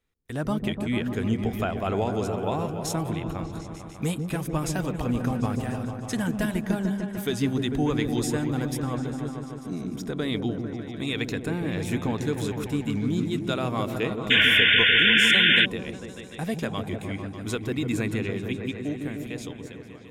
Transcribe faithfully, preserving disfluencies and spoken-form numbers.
La Banque Q est reconnue pour faire valoir vos avoirs sans vous les prendre. Mais quand vous pensez à votre premier compte bancaire, tu sais, dans le temps à l'école, vous faisiez vos dépôts avec vos scènes dans la petite enveloppe. Hmm, c'était bien beau. Mais avec le temps, ce compte-là vous a coûté des milliers de dollars en frais, puis vous ne faites pas une scène d'intérêt. Avec la Banque Q, vous obtenez des intérêts élevés et aucun frais sur vos services.